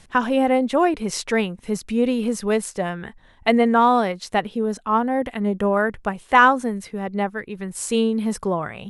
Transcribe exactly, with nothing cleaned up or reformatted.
how he had enjoyed his strength, his beauty, his wisdom, and the knowledge that he was honored and adored by thousands who had never even seen his glory.